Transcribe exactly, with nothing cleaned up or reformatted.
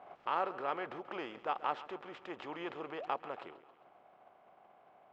আর গ্রামে ঢুকলেই তা আষ্টে পৃষ্ঠে জড়িয়ে ধরবে আপনাকেও।